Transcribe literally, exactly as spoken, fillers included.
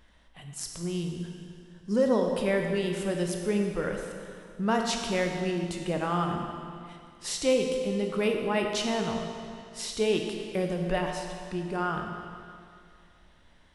and spleen. Little cared we for the spring birth, much cared we to get on. Stake in the great white channel, stake ere the best be gone.